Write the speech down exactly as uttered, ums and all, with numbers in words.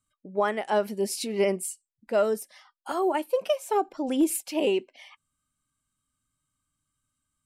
one of the students goes, "Oh, I think I saw police tape."